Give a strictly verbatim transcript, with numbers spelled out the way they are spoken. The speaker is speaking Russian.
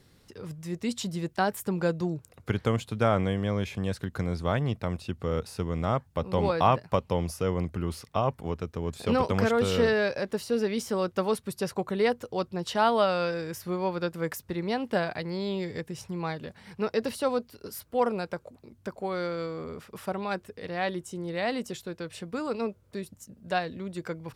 в две тысячи девятнадцатом году. При том, что да, оно имело еще несколько названий, там типа севен ап, потом вот. Up, потом seven плюс Up, вот это вот все. Ну, потому короче, что... это все зависело от того, спустя сколько лет от начала своего вот этого эксперимента они это снимали. Но это все вот спорно, так, такой формат реалити, не реалити, что это вообще было. Ну, то есть, да, люди как бы